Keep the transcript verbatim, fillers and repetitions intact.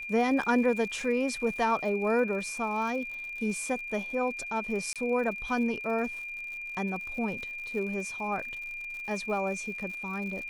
Then under the trees, without a word or sigh, he set the hilt of his sword upon the earth and the point to his heart, as well as he could find it.